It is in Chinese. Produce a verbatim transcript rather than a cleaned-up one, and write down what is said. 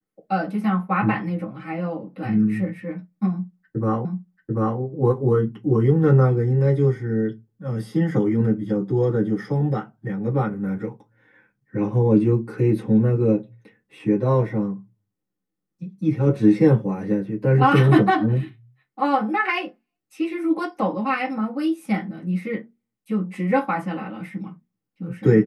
呃，就像滑板那种的，还有对，是嗯，是，嗯是吧？嗯是吧？我我我用的那个应该就是呃新手用的比较多的，就双板两个板的那种，然后我就可以从那个雪道上一一条直线滑下去，但是啊，不能走弯。哦，那还其实如果陡的话还蛮危险的。你是就直着滑下来了是吗？就是。对，